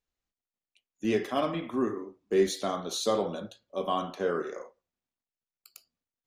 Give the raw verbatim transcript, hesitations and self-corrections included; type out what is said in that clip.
The economy grew based on the settlement of Ontario.